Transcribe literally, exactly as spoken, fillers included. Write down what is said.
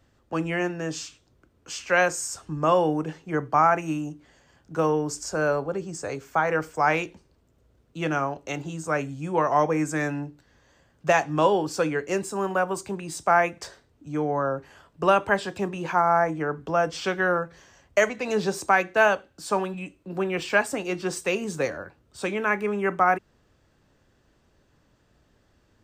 when you're in this stress mode, your body goes to, what did he say? Fight or flight, you know, and he's like, you are always in that mode. So your insulin levels can be spiked. Your blood pressure can be high. Your blood sugar, everything is just spiked up. So when you, when you're stressing, it just stays there. So you're not giving your body